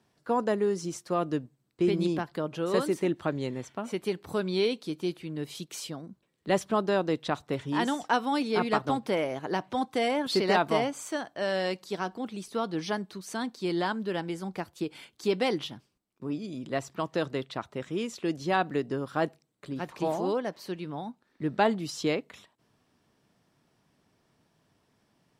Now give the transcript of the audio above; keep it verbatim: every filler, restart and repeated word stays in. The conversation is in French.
Scandaleuse histoire de Penny, Penny Parker Jones. Ça, c'était le premier, n'est-ce pas? C'était le premier qui était une fiction. La splendeur de Charteris. Ah non, avant, il y a ah, eu pardon. La Panthère. La Panthère, chez Lattès, euh, qui raconte l'histoire de Jeanne Toussaint, qui est l'âme de la maison Cartier, qui est belge. Oui, La splendeur de Charteris, Le diable de Radcliffe, Radcliffe Hall, absolument. Le bal du siècle.